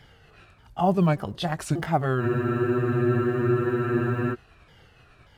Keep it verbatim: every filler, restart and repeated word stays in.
All the Michael Jackson covers.